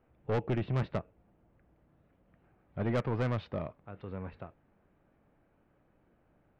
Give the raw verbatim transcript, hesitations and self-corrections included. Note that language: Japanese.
お送りしました。ありがとうございました。ありがとうございました。